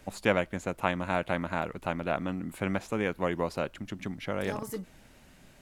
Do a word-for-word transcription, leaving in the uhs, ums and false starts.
måste jag verkligen så här tajma här, tajma här och tajma där. Men för det mesta det var det bara så här tjum, tjum, tjum, köra igenom. Ja,